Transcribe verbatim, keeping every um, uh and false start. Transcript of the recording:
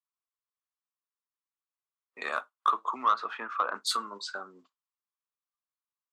Ja, Kurkuma ist auf jeden Fall entzündungshemmend.